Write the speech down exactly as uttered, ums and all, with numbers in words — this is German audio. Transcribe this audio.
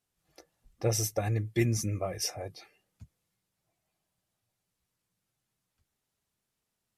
Das ist eine Binsenweisheit.